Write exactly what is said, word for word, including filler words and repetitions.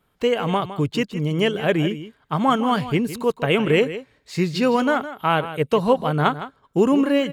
ᱛᱮ ᱟᱢᱟᱜ ᱠᱩᱪᱤᱛ ᱧᱮᱧᱮᱞ ᱟᱹᱨᱤ ᱟᱢᱟᱜ ᱱᱚᱶᱟ ᱦᱤᱸᱥ ᱠᱚ ᱛᱟᱭᱚᱢ ᱨᱮ ᱥᱤᱨᱡᱟᱹᱣ ᱟᱱᱟᱜ ᱟᱨ ᱮᱛᱚᱦᱚᱵ ᱟᱱᱟᱜ ᱩᱨᱩᱢ ᱨᱮ